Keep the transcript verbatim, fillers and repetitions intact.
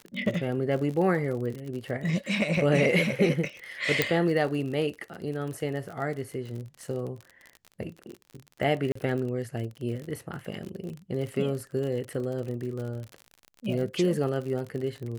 the family that we born here with, they be trash. But but the family that we make, you know what I'm saying, that's our decision. So like that'd be the family where it's like, yeah, this is my family. And it feels yeah. good to love and be loved. Yeah, you know, kids true. Gonna love you unconditionally.